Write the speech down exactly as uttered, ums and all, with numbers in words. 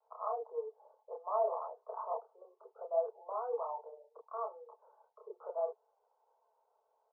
I do in my life that helps me to promote my well-being and to promote